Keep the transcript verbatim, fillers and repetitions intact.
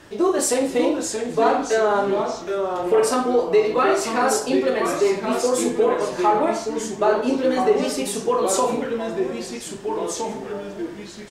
We do the same thing, the same but, thing, um, but uh, for example, the device has implements the V four support on hardware, but implements the V six support on software.